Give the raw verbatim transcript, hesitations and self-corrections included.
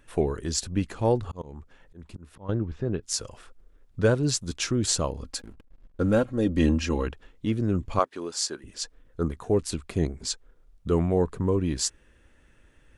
for is to be called home and confined within itself. That is the true solitude, and that may be enjoyed even in populous cities and the courts of kings, though more commodious.